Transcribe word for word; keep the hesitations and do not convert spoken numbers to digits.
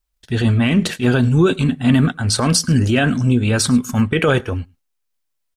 Experiment wäre nur in einem ansonsten leeren Universum von Bedeutung.